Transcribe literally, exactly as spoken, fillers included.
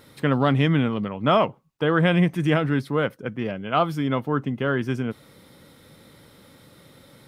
It's going to run him into the middle. No, they were handing it to DeAndre Swift at the end. And obviously, you know, fourteen carries isn't a